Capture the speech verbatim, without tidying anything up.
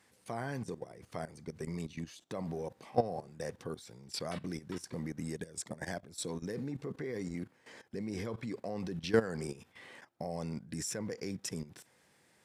finds a wife, finds a good thing, means you stumble upon that person. So I believe this is going to be the year that's going to happen. So let me prepare you. Let me help you on the journey on December eighteenth.